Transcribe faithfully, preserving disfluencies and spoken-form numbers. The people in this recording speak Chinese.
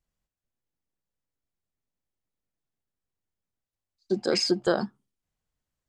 是的，是的。